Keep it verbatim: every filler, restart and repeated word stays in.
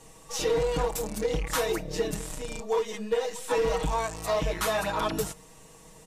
Check up a mixtape just to see where your nuts at. I'm the heart of Atlanta, I'm the